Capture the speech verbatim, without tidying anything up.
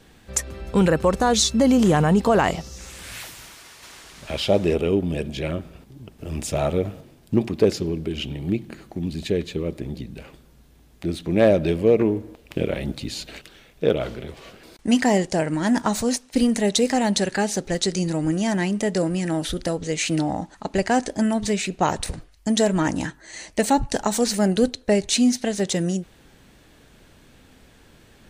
Un reportaj de Liliana Nicolae. Așa de rău mergea în țară, nu puteai să vorbești nimic, cum ziceai ceva te înghidea. Când spuneai adevărul, era închis. Era greu. Michael Thurman a fost printre cei care a încercat să plece din România înainte de o mie nouă sute optzeci și nouă. A plecat în optzeci și patru, în Germania. De fapt, a fost vândut pe cincisprezece mii